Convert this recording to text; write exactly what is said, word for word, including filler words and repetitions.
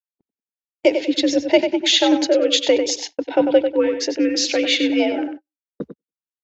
It features a picnic shelter which dates to the Public Works Administration era.